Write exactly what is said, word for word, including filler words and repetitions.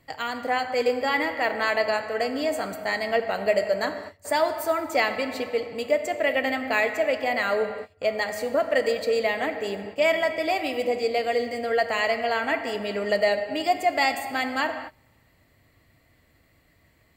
ആന്ധ്ര, തെലങ്കാന, കർണാടക തുടങ്ങിയ സംസ്ഥാനങ്ങൾ പങ്കെടുക്കുന്ന സൗത്ത് സോൺ ചാമ്പ്യൻഷിപ്പിൽ മികച്ച പ്രകടനം കാഴ്ചവെക്കാനാവും എന്ന ശുഭപ്രതീക്ഷയിലാണ് ടീം. കേരളത്തിലെ വിവിധ ജില്ലകളിൽ നിന്നുള്ള താരങ്ങളാണ് ടീമിലുള്ളത്. മികച്ച ബാറ്റ്സ്മാൻമാർ